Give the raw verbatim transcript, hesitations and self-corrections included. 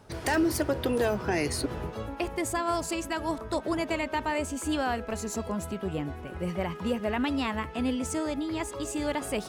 Estamos acostumbrados a eso. Este sábado seis de agosto, únete a la etapa decisiva del proceso constituyente. Desde las diez de la mañana, en el Liceo de Niñas Isidora Seg,